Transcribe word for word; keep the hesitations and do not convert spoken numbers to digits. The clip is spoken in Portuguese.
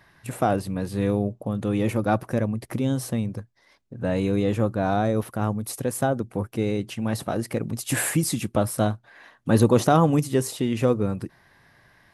de fase, mas eu, quando eu ia jogar, porque eu era muito criança ainda. E daí eu ia jogar, eu ficava muito estressado, porque tinha mais fases que era muito difícil de passar. Mas eu gostava muito de assistir ele jogando.